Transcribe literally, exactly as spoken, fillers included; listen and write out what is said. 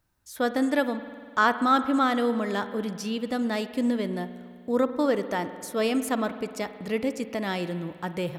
സ്വതന്ത്രവും ആത്മാഭിമാനവുമുള്ള ഒരു ജീവിതം നയിക്കുന്നുവെന്ന് ഉറപ്പുവരുത്താൻ സ്വയം സമർപ്പിച്ച ദൃഢചിത്തനായിരുന്നു അദ്ദേഹം.